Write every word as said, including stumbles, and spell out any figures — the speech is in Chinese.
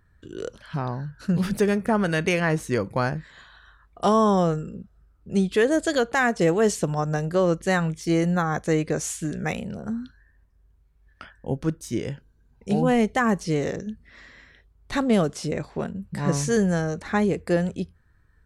好，这跟他们的恋爱史有关。哦，你觉得这个大姐为什么能够这样接纳这一个四妹呢？我不解，因为大姐她没有结婚、哦、可是呢她也跟一